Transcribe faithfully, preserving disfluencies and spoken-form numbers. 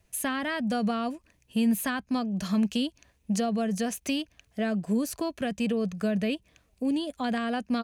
सारा दबाउ, हिंसात्मक धम्की, जबरजस्ती र घुसको प्रतिरोध गर्दै उनी अदालतमा